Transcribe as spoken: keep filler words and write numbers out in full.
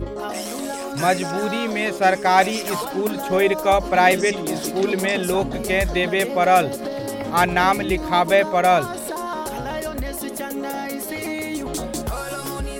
मजबूरी में सरकारी स्कूल छोड़ि कऽ प्राइवेट स्कूल में लोक के देबे पड़ल आ नाम लिखाबे पड़ल।